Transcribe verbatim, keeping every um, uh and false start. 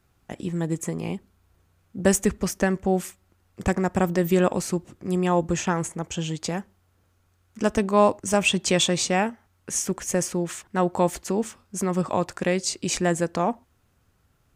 i w medycynie. Bez tych postępów tak naprawdę wiele osób nie miałoby szans na przeżycie. Dlatego zawsze cieszę się z sukcesów naukowców, z nowych odkryć i śledzę to.